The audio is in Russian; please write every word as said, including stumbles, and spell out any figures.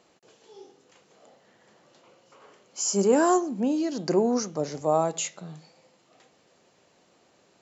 сериал мир дружба жвачка